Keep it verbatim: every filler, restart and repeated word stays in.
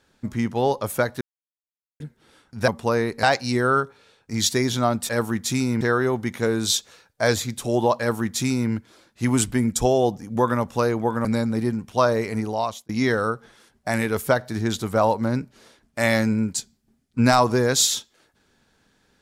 people affected that play that year. He stays in on every team, Ontario, because as he told every team, he was being told, we're going to play, we're going to, and then they didn't play, and he lost the year, and it affected his development. And now this,